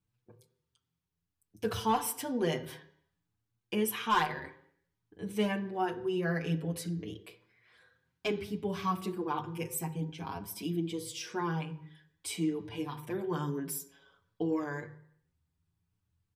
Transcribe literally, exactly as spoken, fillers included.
the cost to live is higher than what we are able to make. And people have to go out and get second jobs to even just try to pay off their loans or